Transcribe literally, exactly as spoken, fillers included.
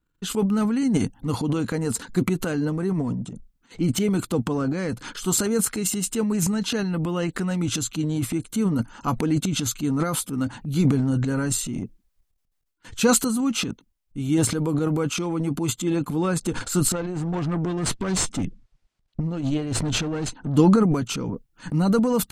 лишь в обновлении, на худой конец капитальном ремонте, и теми, кто полагает, что советская система изначально была экономически неэффективна, а политически и нравственно гибельна для России. Часто звучит: если бы Горбачева не пустили к власти, социализм можно было спасти. Но ересь началась до Горбачева. Надо было в